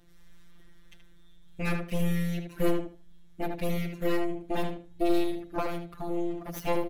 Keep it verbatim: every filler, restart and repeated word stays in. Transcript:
Ngapi phung, ngapi phung, ngan i vai phung a si.